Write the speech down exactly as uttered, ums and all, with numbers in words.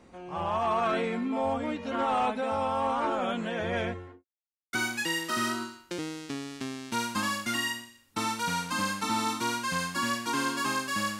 Aj moj Dragane.